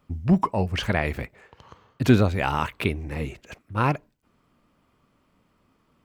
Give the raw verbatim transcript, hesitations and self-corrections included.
boek over schrijven. En toen dacht ik, ja, kind, nee. Maar